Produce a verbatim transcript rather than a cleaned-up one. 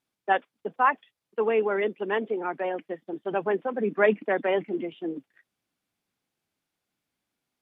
that the fact, the way we're implementing our bail system, so that when somebody breaks their bail conditions,